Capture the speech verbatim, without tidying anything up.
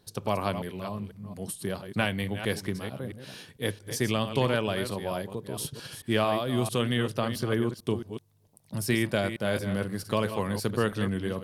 sitä parhaimmillaan on mustia, näin niin kuin keskimäärin. Et sillä on todella iso vaikutus. Ja just oli New York Timesilla juttu siitä, että esimerkiksi Kaliforniassa Berkeleyn yliopistossa